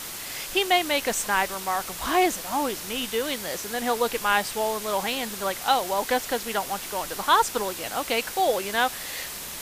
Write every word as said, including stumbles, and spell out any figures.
He may make a snide remark of, why is it always me doing this? And then he'll look at my swollen little hands and be like, oh, well, that's because we don't want you going to the hospital again. Okay, cool, you know?